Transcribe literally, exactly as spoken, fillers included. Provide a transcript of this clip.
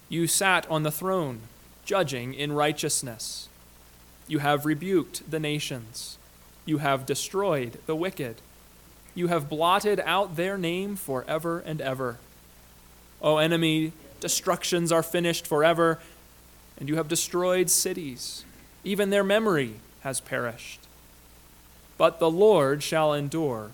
You sat on the throne, judging in righteousness. You have rebuked the nations. You have destroyed the wicked. You have blotted out their name forever and ever. O enemy, destructions are finished forever, and you have destroyed cities. Even their memory has perished. But the Lord shall endure